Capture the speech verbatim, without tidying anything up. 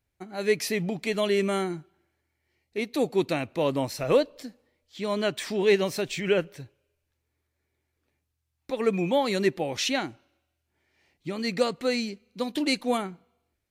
avec ses bouquets dans les mains, et tôt qu'autant pas dans sa hotte, qui en a de fourré dans sa culotte. Pour le moment, il n'y en est pas au chien. Il y en est gapé dans tous les coins.